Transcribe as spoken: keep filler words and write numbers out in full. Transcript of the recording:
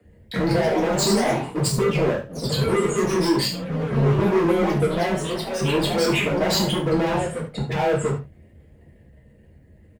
Comes out once a month. It's digital. It's introduced. And the Hebrew word of the month, the inspirational message of the month, to powerful